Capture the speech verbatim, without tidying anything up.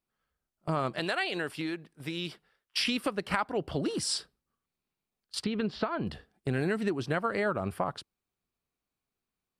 Um, and then I interviewed the chief of the Capitol Police, Stephen Sund, in an interview that was never aired on Fox.